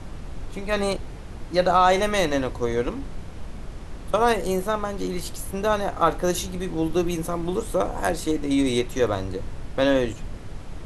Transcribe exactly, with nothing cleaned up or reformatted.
Çünkü hani ya da aileme en öne koyuyorum. Sonra insan bence ilişkisinde hani arkadaşı gibi bulduğu bir insan bulursa her şey de iyi yetiyor bence. Ben öyle